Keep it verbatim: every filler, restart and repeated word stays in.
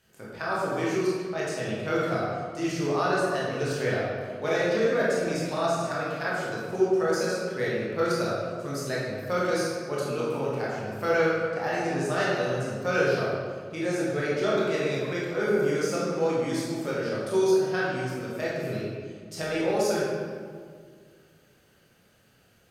For powerful visuals by Temi Coker, digital artist and illustrator. What I enjoyed about Temi's class is how he captured the full process of creating a poster, from selecting the focus, what to look for when capturing the photo, to adding the design elements in Photoshop. He does a great job of giving a quick overview of some of the more useful Photoshop tools and how to use them effectively. Temi also